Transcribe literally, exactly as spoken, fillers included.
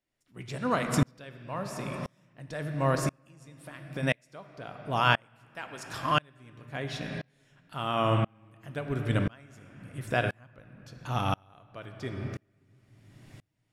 regenerates into David Morrissey, and David Morrissey is in fact the next Doctor. Like, that was kind of the implication. Um, and that would have been amazing if that had happened, uh, but it didn't.